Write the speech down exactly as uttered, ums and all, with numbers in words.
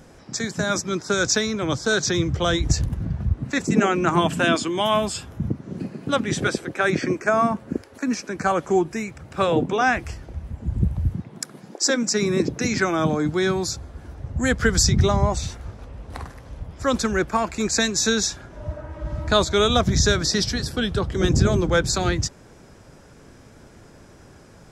two thousand thirteen on a thirteen plate, fifty-nine and a half thousand miles. Lovely specification car, finished in a colour called Deep Pearl Black. seventeen inch Dijon alloy wheels, rear privacy glass, front and rear parking sensors. Car's got a lovely service history, it's fully documented on the website.